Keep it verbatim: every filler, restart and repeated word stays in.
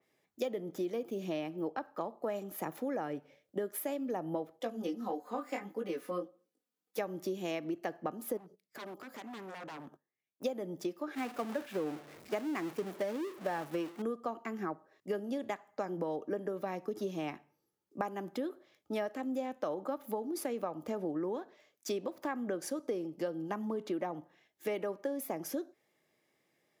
Gia đình chị Lê Thị Hè ngụ ấp Cỏ Quen, xã Phú Lợi, được xem là một trong những hộ khó khăn của địa phương. Chồng chị Hè bị tật bẩm sinh, không có khả năng lao động. Gia đình chỉ có hai công đất ruộng, gánh nặng kinh tế và việc nuôi con ăn học gần như đặt toàn bộ lên đôi vai của chị Hè. Ba năm trước, nhờ tham gia tổ góp vốn xoay vòng theo vụ lúa, chị bốc thăm được số tiền gần năm mươi triệu đồng về đầu tư sản xuất.